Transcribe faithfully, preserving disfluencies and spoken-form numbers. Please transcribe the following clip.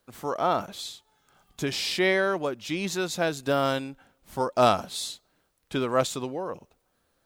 for us to share what Jesus has done for us to the rest of the world.